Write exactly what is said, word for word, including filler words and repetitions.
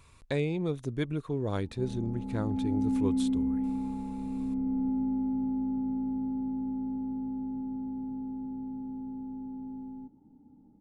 Aim of the biblical writers in recounting the flood story.